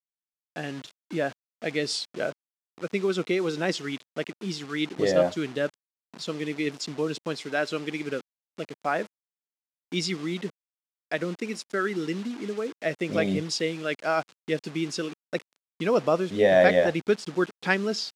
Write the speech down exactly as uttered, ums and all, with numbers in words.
and yeah, I guess yeah, I think it was okay. It was a nice read, like an easy read. It wasn't yeah. up too in depth, so I'm gonna give it some bonus points for that. So I'm gonna give it a like a five. Easy read. I don't think it's very Lindy in a way. I think mm. like him saying like ah, you have to be in Silicon. Like you know what bothers me? Yeah, the fact yeah. that he puts the word timeless